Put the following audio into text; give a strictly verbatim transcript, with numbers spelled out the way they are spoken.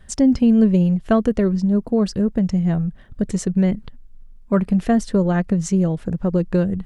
Constantine Levine felt that there was no course open to him but to submit, or to confess to a lack of zeal for the public good.